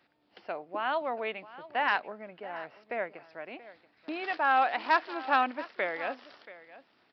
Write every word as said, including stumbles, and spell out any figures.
So while we're waiting for that, we're going to get our asparagus ready. We need about a half of a pound of asparagus.